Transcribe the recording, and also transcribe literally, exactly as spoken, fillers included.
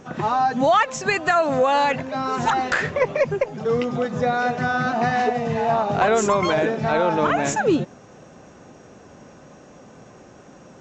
What's with the word fuck? I don't know, man. I don't know, man. Answer me.